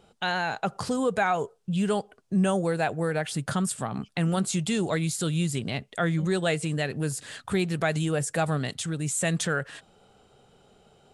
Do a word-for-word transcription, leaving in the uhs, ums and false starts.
uh, a clue about you don't know where that word actually comes from. And once you do, are you still using it? Are you realizing that it was created by the U S government to really center